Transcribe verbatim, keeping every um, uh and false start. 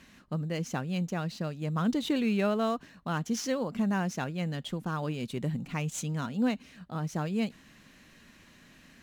我们的小燕教授也忙着去旅游咯。哇，其实我看到小燕呢出发，我也觉得很开心啊，因为呃小燕